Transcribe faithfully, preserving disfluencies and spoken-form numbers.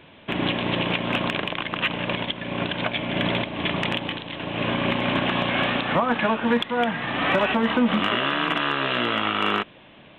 Right, can I come this, uh, can I come this?